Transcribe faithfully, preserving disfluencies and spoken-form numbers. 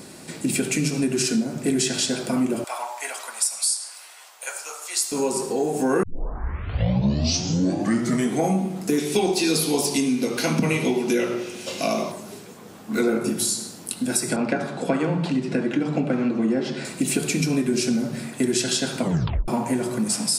Ils firent une journée de chemin et le cherchèrent parmi leurs parents et leurs connaissances. If the feast was over, returning home, they thought Jesus was in the company of their uh, relatives. Verset quarante-quatre, croyant qu'il était avec leurs compagnons de voyage, ils firent une journée de chemin et le cherchèrent par leurs parents et leurs connaissances.